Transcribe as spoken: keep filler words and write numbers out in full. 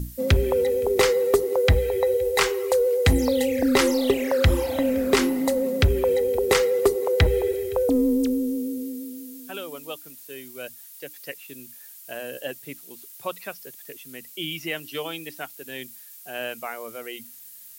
Hello and welcome to uh, Debt Protection uh, People's podcast, Debt Protection Made Easy. I'm joined this afternoon uh, by our very